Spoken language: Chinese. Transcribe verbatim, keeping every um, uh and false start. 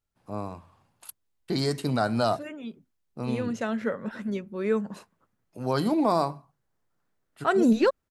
啊，这也挺难的。所以你你用嗯，香水吗？你不用。我用啊，只不哦，过你用。